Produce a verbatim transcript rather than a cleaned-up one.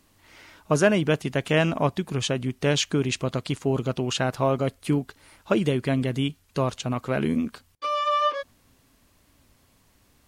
A zenei betéteken a Tükrös Együttes Kőrispataki forgatósát hallgatjuk. Ha idejük engedi, tartsanak velünk!